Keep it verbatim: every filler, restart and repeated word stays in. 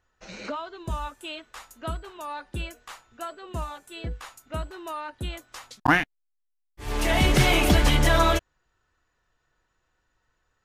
Go to Marcus, go to Marcus, go to Marcus, go to Marcus.